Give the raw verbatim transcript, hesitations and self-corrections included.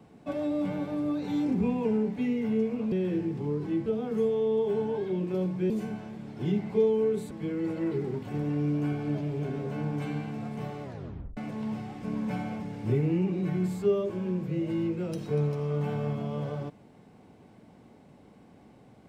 in hur being in hur igaro na be ikor skirku ning som vinaka